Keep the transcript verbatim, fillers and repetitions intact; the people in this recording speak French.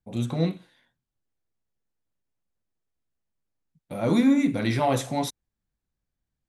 Deux secondes. Bah oui, oui, oui, bah les gens restent coincés.